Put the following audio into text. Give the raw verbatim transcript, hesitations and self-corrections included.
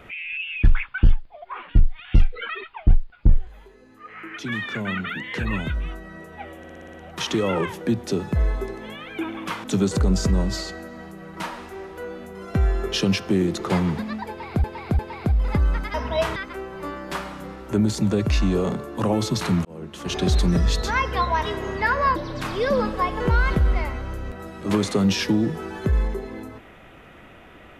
Genie, komm, come on. Steh auf, bitte. Du wirst ganz nass. Schon spät, komm. Wir müssen weg hier, raus aus dem Wald, verstehst du nicht? Wo ist dein Schuh?